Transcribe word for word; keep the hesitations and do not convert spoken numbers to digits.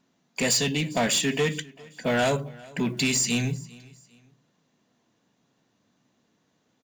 Cassidy persuaded Karaup to tease him.